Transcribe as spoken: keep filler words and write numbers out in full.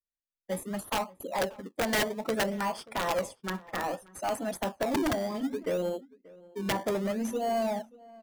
Mas só que aí eu fui planejar alguma coisa mais cara, tipo uma casa. Só assim, mas tá tão longe, e dá pelo menos um,